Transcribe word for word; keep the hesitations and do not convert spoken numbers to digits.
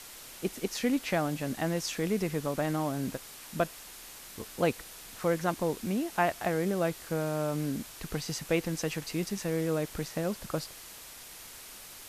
it's it's really challenging and it's really difficult, I know. And but like, for example, me, I, I really like um, to participate in such activities. I really like pre-sales because